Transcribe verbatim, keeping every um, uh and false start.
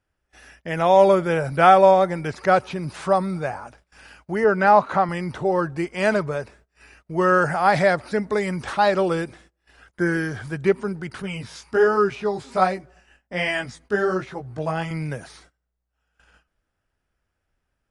and all of the dialogue and discussion from that. We are now coming toward the end of it, where I have simply entitled it the, the difference between spiritual sight and spiritual blindness.